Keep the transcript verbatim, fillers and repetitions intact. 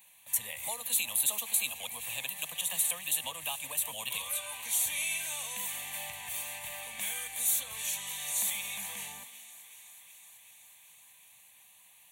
today. Moto Casino is a social casino. Void where prohibited. No purchase necessary. Visit moto dot U S for more details. Moto Casino, America's social casino.